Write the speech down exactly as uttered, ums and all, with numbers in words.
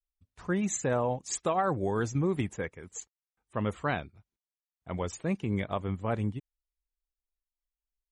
pre-sale Star Wars movie tickets from a friend and was thinking of inviting you.